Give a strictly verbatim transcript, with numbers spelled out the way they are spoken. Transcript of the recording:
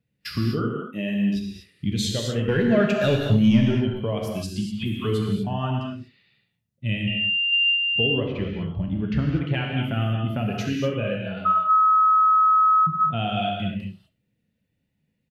intruder, and you discovered a very large elk meandered across this deeply frozen pond, and bull rushed you at one point. You returned to the cabin. You found you found a tree boat that uh, uh, and